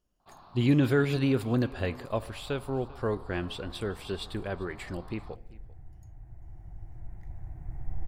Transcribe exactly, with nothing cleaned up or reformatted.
The University of Winnipeg offers several programs and services to Aboriginal people.